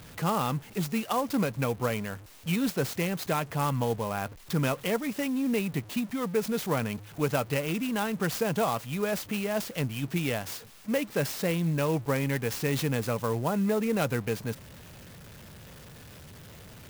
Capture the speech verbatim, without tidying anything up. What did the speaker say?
Com is the ultimate no-brainer. Use the Stamps dot com mobile app to mail everything you need to keep your business running with up to eighty-nine percent off U S P S and U P S. Make the same no-brainer decision as over one million other businesses.